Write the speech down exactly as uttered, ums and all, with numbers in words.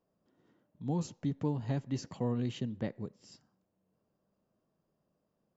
most people have this correlation backwards